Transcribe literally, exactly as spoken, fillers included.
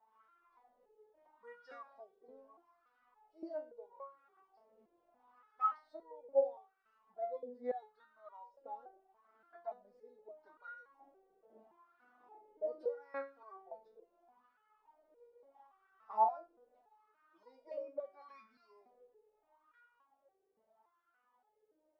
回家后见到了那时候বেগম জিয়ার জন্য রাস্তা একটা মিছিল করতে পারে বছরের পর বছর আর লিগ্যাল ব্যাটলে গিয়ে